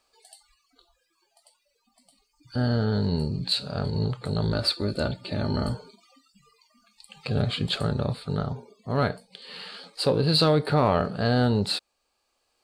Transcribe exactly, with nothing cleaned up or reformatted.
And I'm not gonna mess with that camera. I can actually turn it off for now. Alright, so this is our car, and